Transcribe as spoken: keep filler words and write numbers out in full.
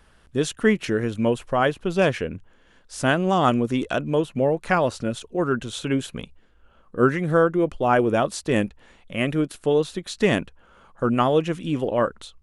This creature, his most prized possession, San Lan with the utmost moral callousness ordered to seduce me, urging her to apply without stint and to its fullest extent her knowledge of evil arts.